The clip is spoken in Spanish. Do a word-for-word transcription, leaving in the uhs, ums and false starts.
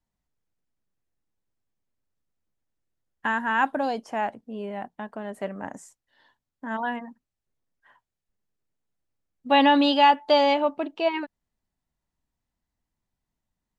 Ajá, aprovechar y a, a conocer más. Ah, bueno. Bueno, amiga, te dejo porque